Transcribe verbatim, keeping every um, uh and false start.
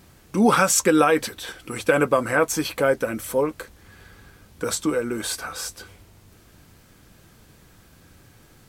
Du hast geleitet durch deine Barmherzigkeit dein Volk, das du erlöst hast.